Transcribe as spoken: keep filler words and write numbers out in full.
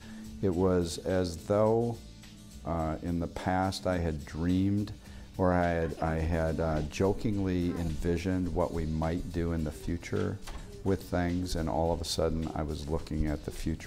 It was as though uh, in the past I had dreamed, or I had, I had uh, jokingly envisioned what we might do in the future with things, and all of a sudden I was looking at the future